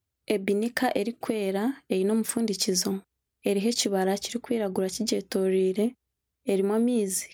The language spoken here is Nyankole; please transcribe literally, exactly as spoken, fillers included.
Ebinika erikwera eine omufundikizo eriho ekibara kirikwiragura kigyetoreire erimu amaizi